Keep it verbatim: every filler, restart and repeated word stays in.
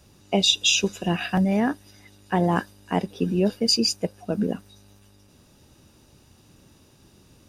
Es sufragánea a la Arquidiócesis de Puebla.